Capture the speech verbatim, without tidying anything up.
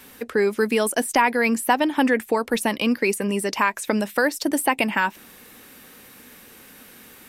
Prove reveals a staggering seven hundred four percent increase in these attacks from the first to the second half.